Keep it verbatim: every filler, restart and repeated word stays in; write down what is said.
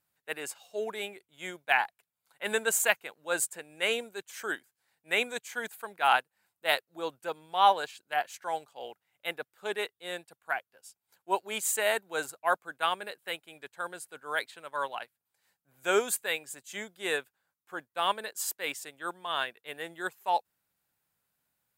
that is holding you back. And then the second was to name the truth. Name the truth from God that will demolish that stronghold and to put it into practice. What we said was our predominant thinking determines the direction of our life. Those things that you give predominant space in your mind and in your thought